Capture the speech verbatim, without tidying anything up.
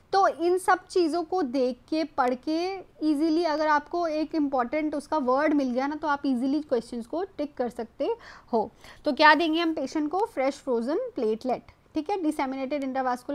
तो इन सब चीज़ों को देख के पढ़ के इजीली अगर आपको एक इम्पॉर्टेंट उसका वर्ड मिल गया ना तो आप इजीली क्वेश्चंस को टिक कर सकते हो। तो क्या देंगे हम पेशेंट को? फ्रेश फ्रोजन प्लेटलेट, ठीक है, डिसेमिनेटेड इंट्रावास्कुलर